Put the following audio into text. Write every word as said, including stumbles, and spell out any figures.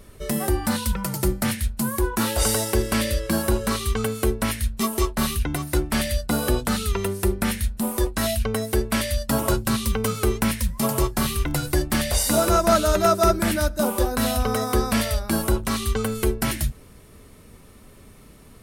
Mina Tatiana